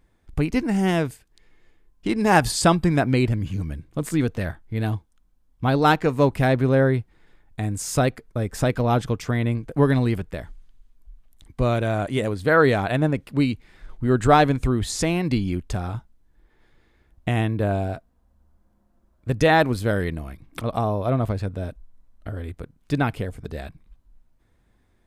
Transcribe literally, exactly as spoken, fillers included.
but he didn't have he didn't have something that made him human. Let's leave it there, you know? My lack of vocabulary and psych like psychological training, we're going to leave it there. But uh, yeah, it was very odd. And then the, we we were driving through Sandy, Utah, and uh, the dad was very annoying. I'll, I'll, I don't know if I said that already, but did not care for the dad.